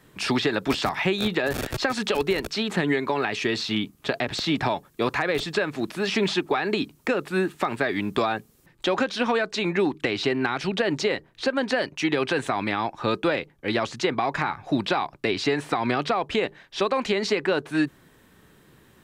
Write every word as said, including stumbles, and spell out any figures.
出现了不少黑衣人，像是酒店基层员工来学习。这 App 系统由台北市政府资讯室管理，各资放在云端。酒客之后要进入，得先拿出证件、身份证、居留证扫描核对，而要是健保卡、护照，得先扫描照片，手动填写各资。